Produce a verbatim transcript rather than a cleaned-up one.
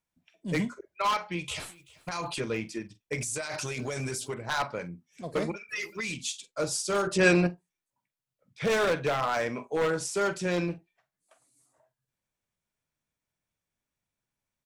Mm-hmm. It could not be calculated exactly when this would happen. Okay. But when they reached a certain paradigm or a certain